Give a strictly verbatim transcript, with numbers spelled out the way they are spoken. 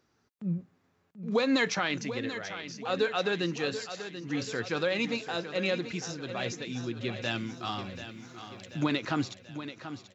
when they're trying to when get it right, other other than just other than research, are there anything, uh, any other pieces of advice that you would give them um, when it comes to, when it comes to